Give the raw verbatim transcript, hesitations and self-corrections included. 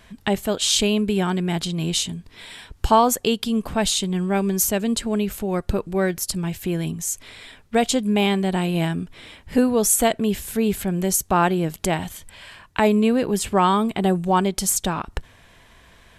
I felt shame beyond imagination. Paul's aching question in Romans seven twenty-four put words to my feelings. Wretched man that I am, who will set me free from this body of death? I knew it was wrong, and I wanted to stop.